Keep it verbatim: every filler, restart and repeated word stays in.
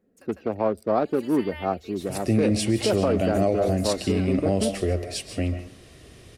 the چهار ساعت روز هفت روز هفته. Sitting in Switzerland and outline skiing in Austria this spring.